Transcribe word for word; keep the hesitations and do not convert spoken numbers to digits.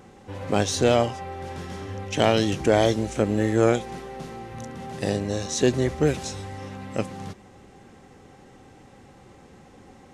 myself, Charlie's Dragon from New York, and uh, Sydney Brooks of